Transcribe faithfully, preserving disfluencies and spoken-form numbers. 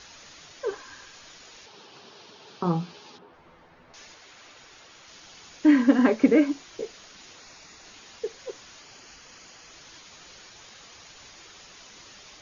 어. 아, 그래?